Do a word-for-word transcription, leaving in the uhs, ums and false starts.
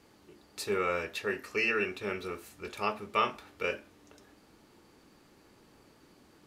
to a Cherry Clear in terms of the type of bump, but